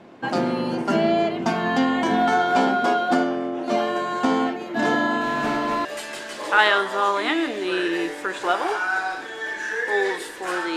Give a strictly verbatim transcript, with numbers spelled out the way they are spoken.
Tiles all in in the first level. Holes for the